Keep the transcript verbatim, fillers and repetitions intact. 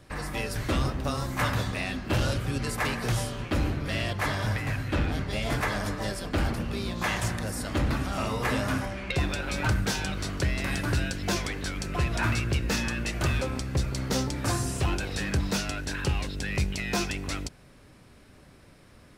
This fist pump, pump, pumping bad blood through the speakers. Bad blood, bad blood. There's about to be a massacre, so hold up. Ever heard about the bad blood story took place in eighteen ninety-two? On the center side, the house, State County, crop.